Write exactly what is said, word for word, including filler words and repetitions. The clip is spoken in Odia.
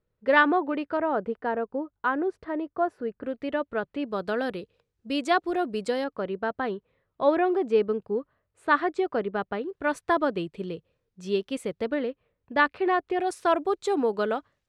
ଗ୍ରାମଗୁଡ଼ିକର ଅଧିକାରକୁ ଆନୁଷ୍ଠାନିକ ସ୍ୱୀକୃତିର ପ୍ରତିବଦଳରେ ବିଜାପୁର ବିଜୟ କରିବା ପାଇଁ ଔରଙ୍ଗଜେବଙ୍କୁ ସାହାଯ୍ୟ କରିବା ପାଇଁ ପ୍ରସ୍ତାବ ଦେଇଥିଲେ, ଯିଏକି ସେତେବେଳେ ଦାକ୍ଷିଣାତ୍ୟର ସର୍ବୋଚ୍ଚ ମୋଗଲ